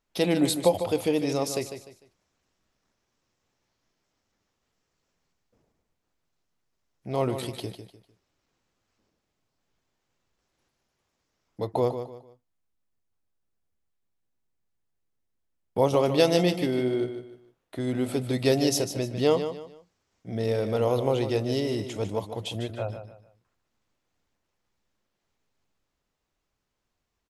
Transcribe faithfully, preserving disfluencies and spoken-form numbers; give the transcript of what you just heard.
Quel est le sport préféré des insectes? Non, le cricket. Bah quoi? Bon, j'aurais bien aimé que, que le fait de gagner, ça te mette bien, mais euh, malheureusement, j'ai gagné et tu vas devoir continuer ta...